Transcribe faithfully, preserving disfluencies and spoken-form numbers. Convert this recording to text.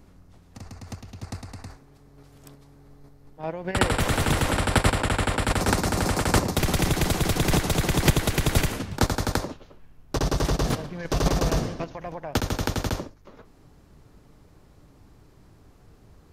मारो बे। मेरे पास फटा मेरे पास फटा फटा